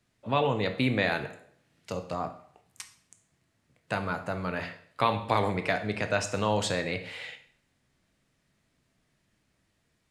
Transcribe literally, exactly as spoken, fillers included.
valon ja pimeän tota, tämä tämmönen kamppailu, mikä, mikä tästä nousee, niin